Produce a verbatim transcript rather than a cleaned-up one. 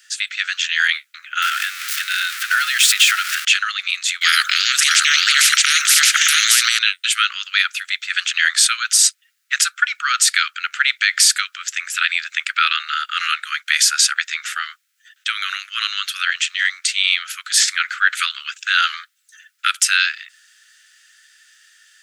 V P of Engineering uh, in, in a, an earlier stage sort of generally means you work line management all the way up through V P of Engineering. So it's it's a pretty broad scope and a pretty big scope of things that I need to think about on, uh, on an ongoing basis. Everything from doing one-on-ones with our engineering team, focusing on career development with them, up to